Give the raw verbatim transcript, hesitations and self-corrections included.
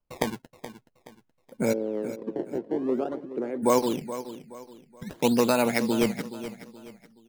آه، الفندق ده انا كنت بحبه قوي. الفندق ده انا بحبه جدا.